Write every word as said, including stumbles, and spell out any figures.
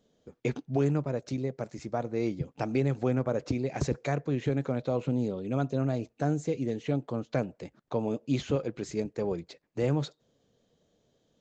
Es bueno para Chile participar de ello. También es bueno para Chile acercar posiciones con Estados Unidos y no mantener una distancia y tensión constante, como hizo el presidente Boric. Debemos